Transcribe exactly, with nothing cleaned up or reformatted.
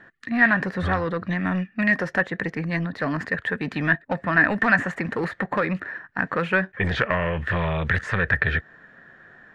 Ja na toto žalúdok nemám. Mne to stačí pri tých nehnuteľnostiach, čo vidíme. Úplne, úplne sa s týmto uspokojím. Akože. Ináč v predstave také, že